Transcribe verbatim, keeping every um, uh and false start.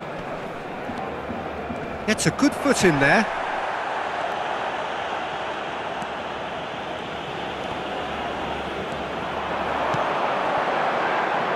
Gets a good foot in there.